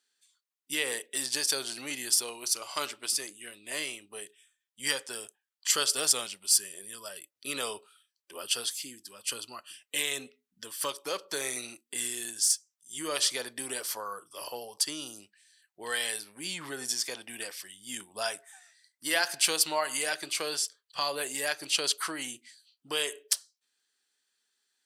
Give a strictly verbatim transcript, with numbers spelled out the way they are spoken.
yeah, it's just social media, so it's a hundred percent your name, but you have to trust us a hundred percent. And you're like, you know, do I trust Keith? Do I trust Mark? And the fucked up thing is you actually got to do that for the whole team, whereas we really just got to do that for you. Like, yeah, I can trust Mark. Yeah, I can trust Paulette. Yeah, I can trust Cree. But